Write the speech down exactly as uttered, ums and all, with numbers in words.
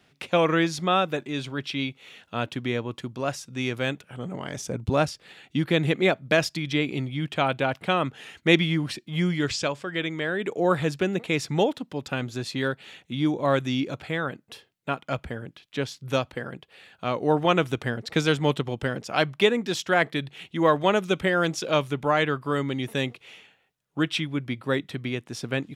charisma that is Richie uh, to be able to bless the event. I don't know why I said bless. You can hit me up, best d j in utah dot com. Maybe you you yourself are getting married, or has been the case multiple times this year. You are the apparent. Not a parent, just the parent, uh, or one of the parents, because there's multiple parents. I'm getting distracted. You are one of the parents of the bride or groom, and you think, Richie would be great to be at this event. You